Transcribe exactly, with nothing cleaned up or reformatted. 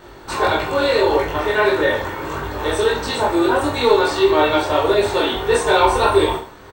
声をかけられて、それに小さくうなずくようなシーンもありました、お題一人ですから、おそらく